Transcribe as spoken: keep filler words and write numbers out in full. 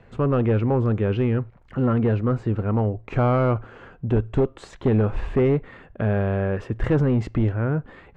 Soit d'engagement aux engagés, hein. L'engagement, c'est vraiment au cœur de tout ce qu'elle a fait. Euh, c'est très inspirant.